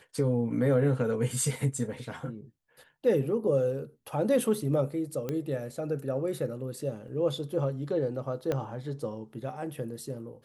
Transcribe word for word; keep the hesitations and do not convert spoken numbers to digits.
就没有任何的危险，基本上。嗯，对，如果团队出行嘛，可以走一点相对比较危险的路线。如果是最好一个人的话，最好还是走比较安全的线路。